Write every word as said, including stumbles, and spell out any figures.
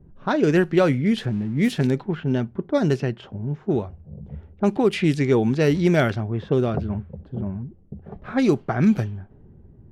还有的是比较愚蠢的，愚蠢的故事呢，不断的在重复啊。像过去这个我们在 email 上会收到这种这种，它有版本的，